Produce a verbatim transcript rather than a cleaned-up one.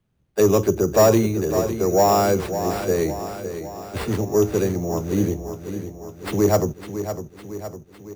They look at their buddy, they look at their wives, and they say, this isn't worth it anymore, I'm leaving. So we have a, we have a, we have a, we